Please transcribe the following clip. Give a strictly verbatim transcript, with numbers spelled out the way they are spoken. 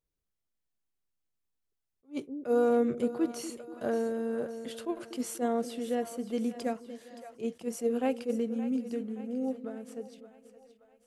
Oui, hem, écoute, heu, je trouve que c'est un sujet assez délicat et que c'est vrai que les limites de l'humour, ben, ça